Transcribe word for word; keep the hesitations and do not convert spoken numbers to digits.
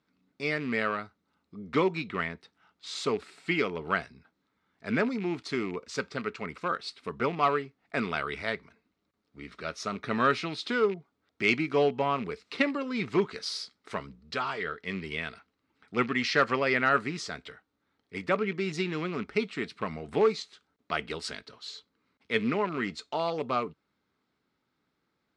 Ann Mehra, Gogi Grant, Sophia Loren. And then we move to September twenty-first for Bill Murray and Larry Hagman. We've got some commercials too. Baby Gold Bond with Kimberly Vukas from Dyer, Indiana. Liberty Chevrolet and R V Center. A W B Z New England Patriots promo voiced by Gil Santos. And Norm reads all about